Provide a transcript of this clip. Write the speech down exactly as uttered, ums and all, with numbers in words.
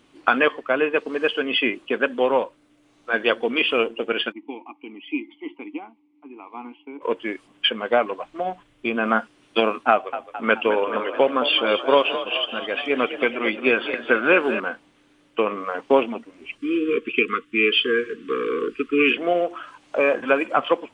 αν έχω καλές διακομιδές στο νησί και δεν μπορώ να διακομίσω το περιστατικό από το νησί στη στεριά, αντιλαμβάνεστε ότι σε μεγάλο βαθμό είναι ένα δωρον άδωρο. Με το νομικό μας πρόσωπο, στη συνεργασία με το Κέντρο Υγείας, εκπαιδεύουμε τον κόσμο του νησιού, επιχειρηματίες του τουρισμού, δηλαδή ανθρώπους